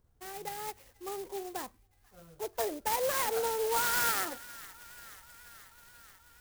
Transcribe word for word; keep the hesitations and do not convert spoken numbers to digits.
ได้ได้มึงกูแบบกูตื่นเต้นแทนมึงว่ะ